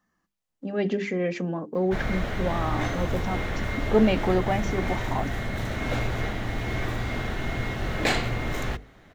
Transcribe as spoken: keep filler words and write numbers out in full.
因为就是什么俄乌冲突啊，然后再加上和美国的关系又不好，